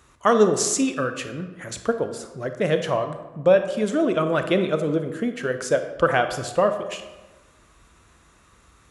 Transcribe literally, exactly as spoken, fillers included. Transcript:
Our little sea urchin has prickles, like the hedgehog, but he is really unlike any other living creature except perhaps a starfish.